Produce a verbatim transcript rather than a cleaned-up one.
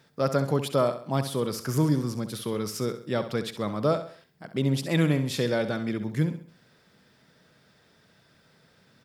Zaten koç da maç sonrası, Kızıl Yıldız maçı sonrası yaptığı açıklamada benim için en önemli şeylerden biri bugün